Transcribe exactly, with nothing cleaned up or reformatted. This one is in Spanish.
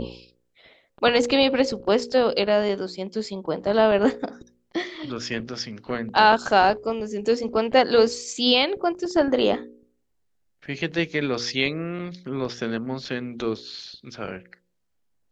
Bueno, es que mi presupuesto era de doscientos cincuenta, la verdad. Doscientos cincuenta. Ajá, con doscientos cincuenta. ¿Los cien cuánto saldría? Fíjate que los cien los tenemos en dos. Vamos a ver.